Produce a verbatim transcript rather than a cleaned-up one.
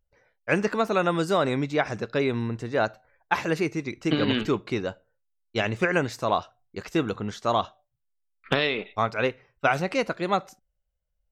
عندك مثلا امازون يوم يجي احد يقيم منتجات احلى شيء تيجي تلقى مكتوب كذا يعني فعلا اشتراه، يكتب لك انه اشتراه. اي فهمت علي؟ فعشان كذا تقييمات